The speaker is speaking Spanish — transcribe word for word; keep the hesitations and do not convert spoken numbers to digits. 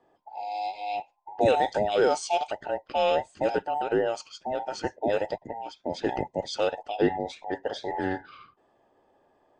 Eh, bueno, te voy a decir que creo que fue de tareas que estuve más de acuerdo con mi esposa y que por ser caímos, me persuadí